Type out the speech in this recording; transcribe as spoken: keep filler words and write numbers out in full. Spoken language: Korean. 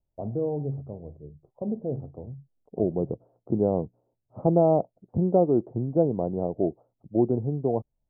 완벽에 가까운 것 같아. 컴퓨터에 가까운. 오, 맞아. 그냥 하나 생각을 굉장히 많이 하고 모든 행동을